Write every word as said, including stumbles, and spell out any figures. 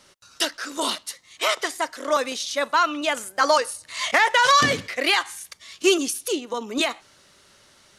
Так вот, это сокровище вам не сдалось. Это мой крест, и нести его мне.